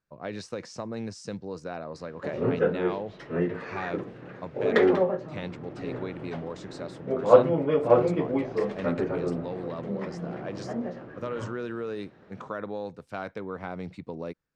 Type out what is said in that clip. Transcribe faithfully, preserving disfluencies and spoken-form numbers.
I just like something as simple as that. I was like, okay, I now have a better tangible takeaway to be a more successful person. And it could be as low level as that. I just, I thought it was really, really incredible. The fact that we're having people like